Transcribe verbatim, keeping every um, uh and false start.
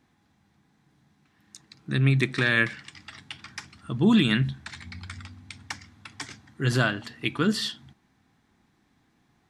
let me declare a boolean result equals